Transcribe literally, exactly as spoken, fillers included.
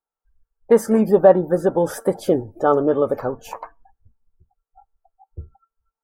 This leaves a very visible stitching down the middle of the couch.